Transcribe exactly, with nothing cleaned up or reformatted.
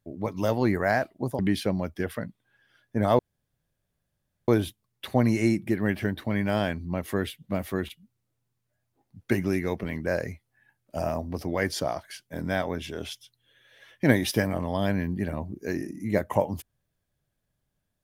what level you're at with all be somewhat different. You know, I was twenty-eight, getting ready to turn twenty-nine. My first, my first big league opening day uh, with the White Sox, and that was just, you know, you stand on the line, and you know, you got Carlton